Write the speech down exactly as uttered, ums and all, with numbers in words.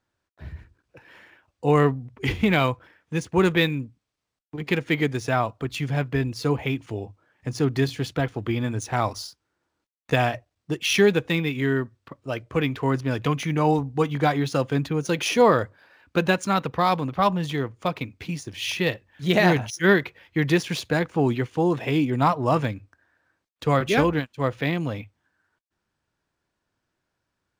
Or, you know, this would have been, we could have figured this out, but you have been so hateful and so disrespectful being in this house that, that sure, the thing that you're like putting towards me, like, don't you know what you got yourself into? It's like, sure, but that's not the problem. The problem is you're a fucking piece of shit. Yeah. You're a jerk. You're disrespectful. You're full of hate. You're not loving to our yeah. children, to our family.